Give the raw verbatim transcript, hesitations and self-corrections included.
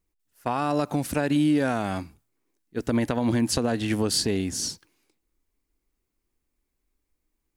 Fala, confraria! Eu também tava morrendo de saudade de vocês.